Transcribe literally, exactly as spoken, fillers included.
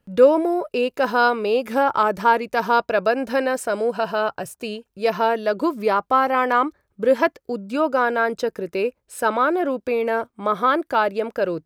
डोमो एकः मेघ आधारितः प्रबन्धन समूहः अस्ति यः लघुव्यापाराणां, बृहत् उद्योगानां च कृते समानरूपेण महान् कार्यं करोति।